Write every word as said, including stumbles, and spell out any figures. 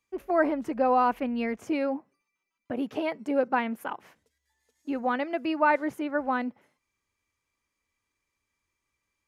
for him to go off in year two, but he can't do it by himself. You want him to be wide receiver one.